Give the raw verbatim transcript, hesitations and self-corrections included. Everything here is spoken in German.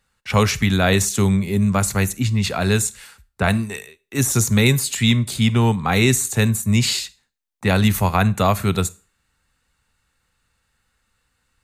Schauspielleistung, in was weiß ich nicht alles, dann ist das Mainstream-Kino meistens nicht der Lieferant dafür, dass